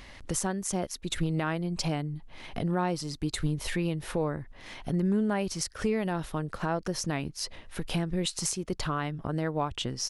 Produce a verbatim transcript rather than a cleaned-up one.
The sun sets between nine and ten, and rises between three and four, and the moonlight is clear enough on cloudless nights for campers to see the time on their watches.